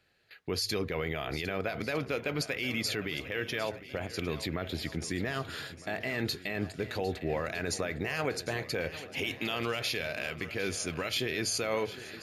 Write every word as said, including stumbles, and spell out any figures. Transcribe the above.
was still going on. You know, that that was the, that was the eighties for me. Hair gel, perhaps a little too much, as you can see now, uh, and and the Cold War. And it's like now it's back to hating on Russia uh, because Russia is so